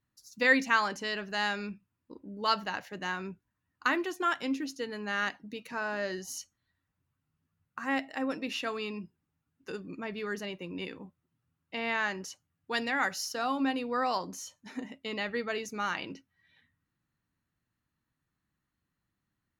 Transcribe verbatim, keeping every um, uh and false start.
It's very talented of them. Love that for them. I'm just not interested in that because I I wouldn't be showing the, my viewers anything new. And when there are so many worlds in everybody's mind,